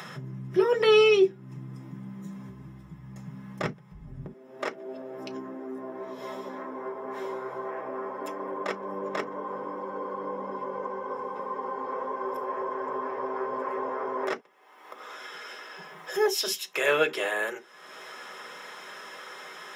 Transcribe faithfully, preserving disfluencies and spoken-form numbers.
Blondie! Let's just go again.